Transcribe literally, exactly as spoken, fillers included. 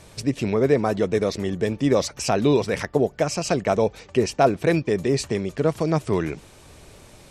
diecinueve de mayo de dos mil veintidós. Saludos de Jacobo Casa Salgado, que está al frente de este micrófono azul.